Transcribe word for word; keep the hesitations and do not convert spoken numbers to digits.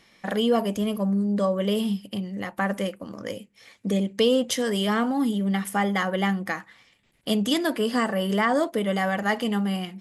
arriba que tiene como un doblez en la parte como de, del pecho, digamos, y una falda blanca. Entiendo que es arreglado, pero la verdad que no me,